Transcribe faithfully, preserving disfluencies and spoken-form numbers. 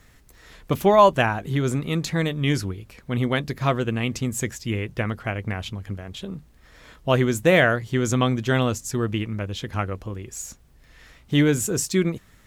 Before all that, he was an intern at Newsweek when he went to cover the nineteen sixty-eight Democratic National Convention. While he was there, he was among the journalists who were beaten by the Chicago police. He was a student